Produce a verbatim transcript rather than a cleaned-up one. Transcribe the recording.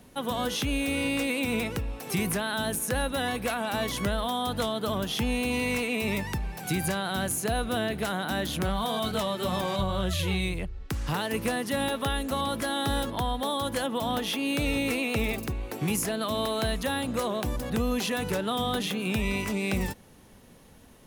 واشی تی دست بگشم آداداشی تی دست بگشم آداداشی هر کجه ونگ آدم آماده باشی مثل آه جنگ و دوش کلاشی